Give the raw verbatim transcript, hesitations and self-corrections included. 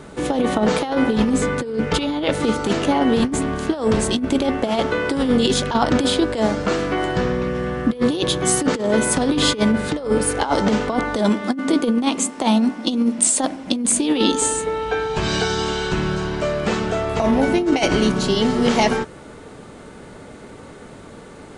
forty-four kelvins to three hundred fifty kelvins flows into the bed to leach out the sugar. The leached sugar solution flows out the bottom onto the next tank in, in series. For moving bed leaching, we have